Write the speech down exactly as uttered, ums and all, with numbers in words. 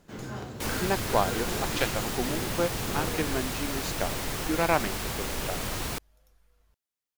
In acquario accettano comunque anche il mangime in scatola, più raramente col metallo.